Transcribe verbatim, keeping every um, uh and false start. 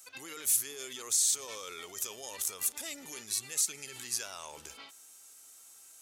We will fill your soul with the warmth of penguins nestling in a blizzard.